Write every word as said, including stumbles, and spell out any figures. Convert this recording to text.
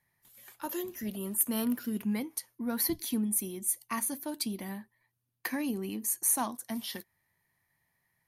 Other ingredients may include mint, roasted cumin seeds, asafoetida, curry leaves, salt, and sugar.